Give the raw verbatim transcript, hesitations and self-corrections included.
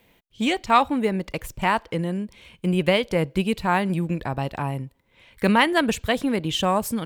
Hier tauchen wir mit ExpertInnen in die Welt der digitalen Jugendarbeit ein. Gemeinsam besprechen wir die Chancen